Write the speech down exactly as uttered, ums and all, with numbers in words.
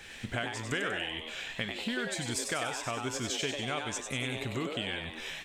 Impacts vary, and here to discuss how this is shaping up is Ann Cavoukian.